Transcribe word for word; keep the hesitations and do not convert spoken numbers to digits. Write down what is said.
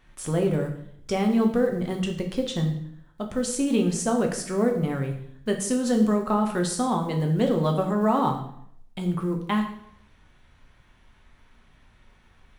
Later, Daniel Burton entered the kitchen, a proceeding so extraordinary that Susan broke off her song in the middle of a hurrah and grew act